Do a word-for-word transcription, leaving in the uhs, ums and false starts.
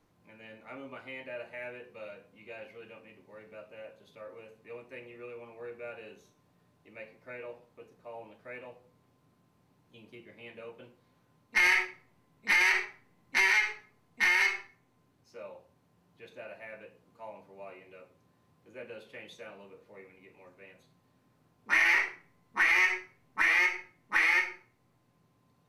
And then I move my hand out of habit, but you guys really don't need to worry about that to start with. The only thing you really want to worry about is you make a cradle, put the call in the cradle. You can keep your hand open. So, just out of habit, calling for a while, you end up, because that does change sound a little bit for you when you get more advanced.